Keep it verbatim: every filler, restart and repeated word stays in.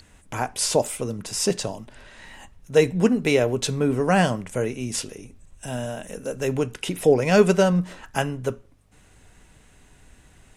perhaps soft for them to sit on, they wouldn't be able to move around very easily. Uh, they would keep falling over them, and the